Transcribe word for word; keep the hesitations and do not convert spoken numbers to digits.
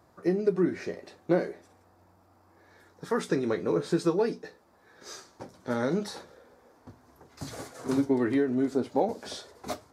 in the brew shed. Now, the first thing you might notice is the light. And we'll look over here and move this box.